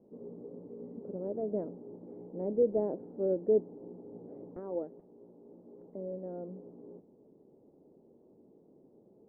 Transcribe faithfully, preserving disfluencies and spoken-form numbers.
Put it right back down. And I did that for a good hour. And um,